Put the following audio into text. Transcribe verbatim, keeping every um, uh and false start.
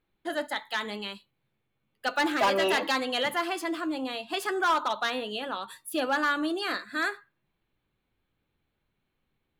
เธอจะจัดการยังไงกับปัญหานี้จะจัดการยังไงแล้วจะให้ฉันทำยังไงให้ฉันรอต่อไปอย่างเงี้ยเหรอเสียเวลาไหมเนี่ยฮะ